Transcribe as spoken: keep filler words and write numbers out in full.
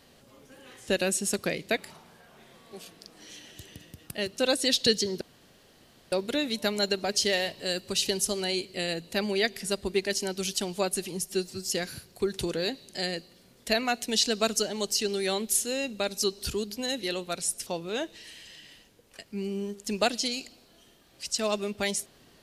Teraz jest ok, tak? Uf. To raz jeszcze dzień dobry. Witam na debacie poświęconej temu, jak zapobiegać nadużyciom władzy w instytucjach kultury. Temat, myślę, bardzo emocjonujący, bardzo trudny, wielowarstwowy. Tym bardziej chciałabym Państwu